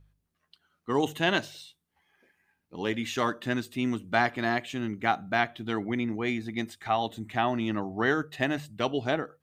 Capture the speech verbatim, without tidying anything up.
Girls tennis. The Lady Shark tennis team was back in action and got back to their winning ways against Colleton County in a rare tennis doubleheader.